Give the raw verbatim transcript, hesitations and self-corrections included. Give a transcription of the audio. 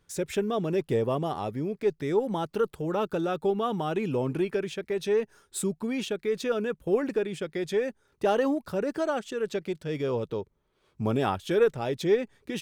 રિસેપ્શનમાં મને કહેવામાં આવ્યું કે તેઓ માત્ર થોડા કલાકોમાં મારી લોન્ડ્રી કરી શકે છે, સૂકવી શકે છે અને ફોલ્ડ કરી શકે છે ત્યારે હું ખરેખર આશ્ચર્યચકિત થઈ ગયો હતો. મને આશ્ચર્ય થાય છે કે